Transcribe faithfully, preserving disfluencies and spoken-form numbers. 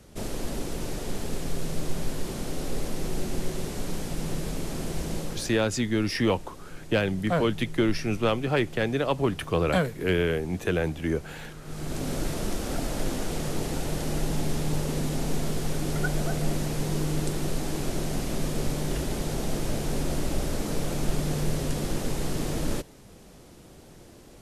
Siyasi görüşü yok. Yani bir evet. politik görüşünüz var mı diye. Hayır, kendini apolitik olarak evet. e, nitelendiriyor.